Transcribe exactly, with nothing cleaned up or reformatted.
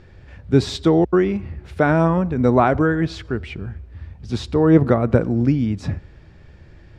The story found in the library of Scripture is the story of God that leads